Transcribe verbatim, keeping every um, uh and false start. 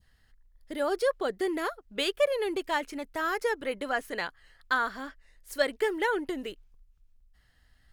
రోజూ పొద్దున్న బేకరీ నుండి కాల్చిన తాజా బ్రెడ్డు వాసన ఆహా, స్వర్గంలా ఉంటుంది.